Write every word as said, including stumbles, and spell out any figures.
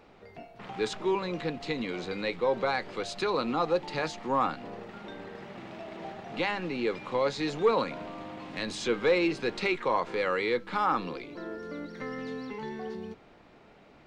The schooling continues and they go back for still another test run. Gandhi, of course, is willing and surveys the takeoff area calmly.